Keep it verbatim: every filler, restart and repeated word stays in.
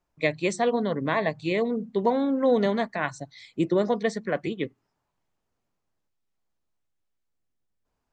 que aquí es algo normal, aquí es un, tú vas un lunes a una casa y tú vas a encontrar ese platillo.